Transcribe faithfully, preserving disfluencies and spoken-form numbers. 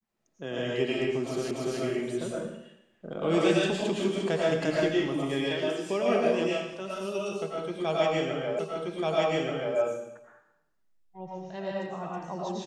e, gerekli pozisyona girebilirsen. E, o yüzden çok çok çok dikkatli dikkatli yapılması gereken bir spor var. Yani yaptıktan sonra da sokakta çok kavga edemiyor. Sokakta çok kavga edemiyor. Of, evet, artık alışmış